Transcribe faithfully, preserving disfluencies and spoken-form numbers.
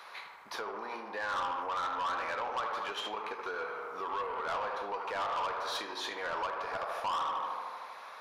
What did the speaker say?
to lean down when I'm running. I don't like to just look at the, the road. I like to look out. I like to see the scenery. I like to have fun.